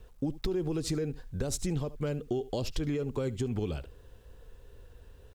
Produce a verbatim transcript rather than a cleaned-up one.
উত্তরে বলেছিলেন Dustin Hoffman ও Australian কয়েকজন বোলার।